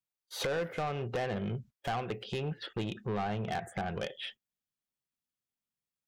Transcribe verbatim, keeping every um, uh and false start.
Sir John Denham found the King's fleet lying at Sandwich.